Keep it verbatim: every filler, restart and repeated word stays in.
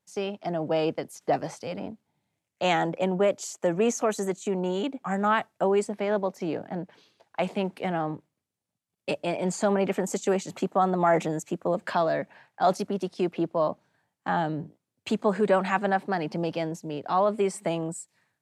in a way that's devastating, and in which the resources that you need are not always available to you. And I think, you know, in, in so many different situations, people on the margins, people of color, L G B T Q people, um, people who don't have enough money to make ends meet, all of these things